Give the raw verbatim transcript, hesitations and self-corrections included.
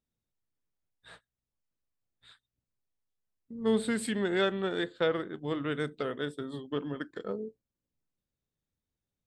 No sé si me van a dejar volver a entrar a ese supermercado.